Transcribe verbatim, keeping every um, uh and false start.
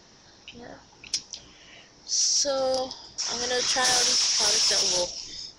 Yeah. So I'm gonna try all these products that will